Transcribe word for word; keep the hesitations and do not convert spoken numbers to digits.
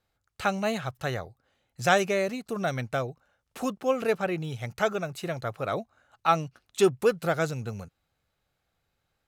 थांनाय हाब्थायाव जायगायारि टुर्नामेन्टआव फुटबल रेफारिनि हेंथा गोनां थिरांथाफोराव आं जोबोद रागा जोंदोंमोन!